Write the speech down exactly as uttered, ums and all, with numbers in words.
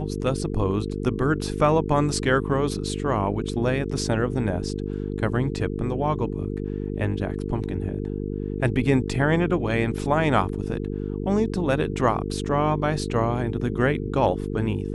thus opposed, the birds fell upon the Scarecrow's straw, which lay at the center of the nest, covering Tip and the Wogglebug and Jack's Pumpkinhead, and began tearing it away and flying off with it, only to let it drop straw by straw into the great gulf beneath.